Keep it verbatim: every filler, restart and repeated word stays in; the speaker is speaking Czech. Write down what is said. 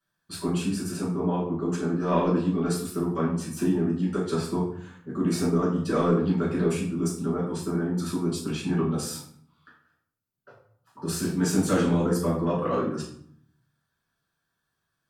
skončí, sice jsem toho málo kluka už neviděla, ale vidím dnes tu starou paní, sice ji nevidím tak často, jako když jsem byla dítě, ale vidím taky další tyhle stínové postavy, nevím, co jsou teď strčiny dodnes. To si myslím třeba, že mohla být spánková paralýza.